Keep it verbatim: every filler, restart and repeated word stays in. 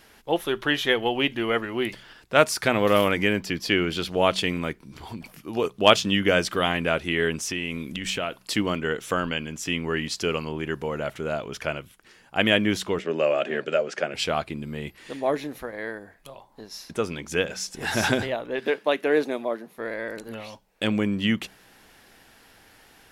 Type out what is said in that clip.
hopefully appreciate what we do every week. That's kind of what I want to get into too, is just watching like watching you guys grind out here and seeing you shot two under at Furman and seeing where you stood on the leaderboard after that was kind of, I mean, I knew scores were low out here, but that was kind of shocking to me. The margin for error oh. is it doesn't exist. yeah, they're, they're, like there is no margin for error. There's, no. And when you